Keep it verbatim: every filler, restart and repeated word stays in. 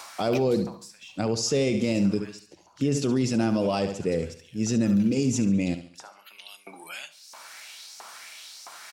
I would, I will say again that he is the reason I'm alive today. He's an amazing man.